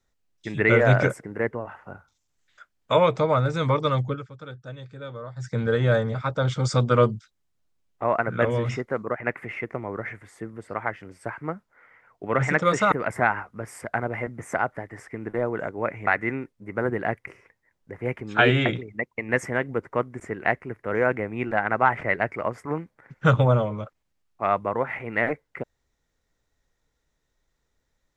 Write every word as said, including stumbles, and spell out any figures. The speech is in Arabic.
انت اسكندريه فاكر؟ اسكندريه تحفه. اه طبعا لازم برضه، انا كل فتره التانية كده بروح اسكندريه يعني، حتى مش صد رد. اه انا اللي هو بنزل بس. شتاء، بروح هناك في الشتاء، ما بروحش في الصيف بصراحه عشان الزحمه. وبروح بس هناك في بتبقى الشتاء ساعه. تبقى ساقعه، بس انا بحب السقعه بتاعت اسكندريه والاجواء هنا. بعدين دي بلد الاكل، ده فيها كميه حقيقي. اكل هناك، الناس هناك بتقدس الاكل بطريقه جميله، انا بعشق الاكل اصلا. وانا والله. فبروح هناك.